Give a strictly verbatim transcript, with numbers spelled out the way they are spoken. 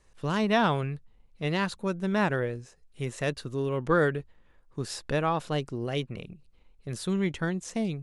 "Fly down and ask what the matter is," he said to the little bird, who sped off like lightning, and soon returned saying,